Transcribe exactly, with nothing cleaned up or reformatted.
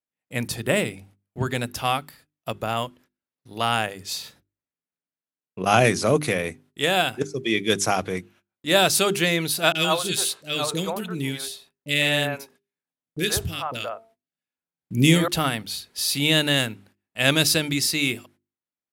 And today, we're going to talk about lies. Lies, okay. Yeah. This will be a good topic. Yeah, so James, I, I was just, I was going through the news, and this popped up. New York Times, C N N, M S N B C,